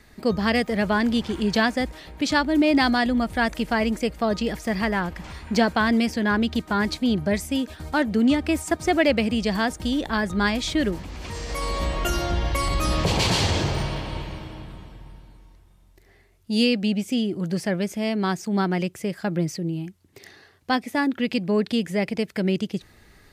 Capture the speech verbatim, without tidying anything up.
को भारत रवानगी की इजाज़त। पेशावर में नामालूम अफराद की फायरिंग से एक फौजी अफसर हलाक। जापान में सुनामी की पांचवीं बरसी और दुनिया के सबसे बड़े बहरी जहाज की आजमाइश शुरू। ये बीबीसी उर्दू सर्विस है। मासूमा मलिक से खबरें सुनिए। पाकिस्तान क्रिकेट बोर्ड की एग्जीक्यूटिव कमेटी की